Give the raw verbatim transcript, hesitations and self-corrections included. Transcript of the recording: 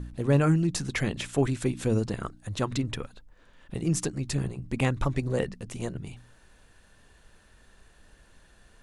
They ran only to the trench forty feet further down and jumped into it, and instantly turning, began pumping lead at the enemy.